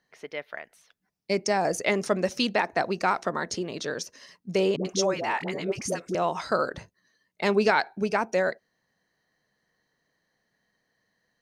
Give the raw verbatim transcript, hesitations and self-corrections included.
makes a difference. It does. And from the feedback that we got from our teenagers, they enjoy that and it makes them feel heard. And we got, we got their